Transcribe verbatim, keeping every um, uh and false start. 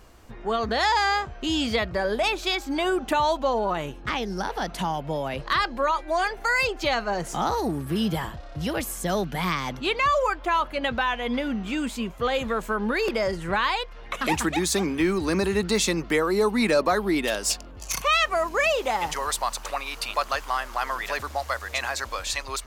Well, duh. He's a delicious new tall boy. I love a tall boy. I brought one for each of us. Oh, Rita, you're so bad. You know we're talking about a new juicy flavor from Rita's, right? Introducing new limited edition Berry-A-Rita by Rita's. Have a Rita. Enjoy responsibly. twenty eighteen Bud Light Lime Lime-A-Rita flavored malt beverage. Anheuser-Busch, Saint Louis.